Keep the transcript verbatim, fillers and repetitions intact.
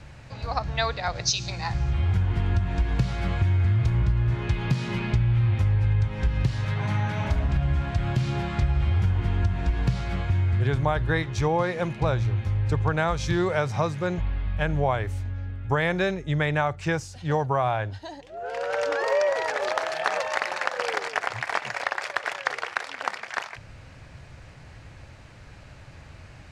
You will have no doubt achieving that. It is my great joy and pleasure to pronounce you as husband and wife. Brandon, you may now kiss your bride.